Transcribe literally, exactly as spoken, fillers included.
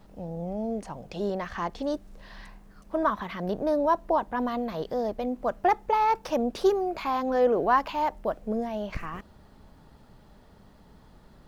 อืมสองที่นะคะที่นี่คุณหมอขอถามนิดนึงว่าปวดประมาณไหนเอ่ยเป็นปวดแปลบๆเข็มทิ่มแทงเลยหรือว่าแค่ปวดเมื่อยคะ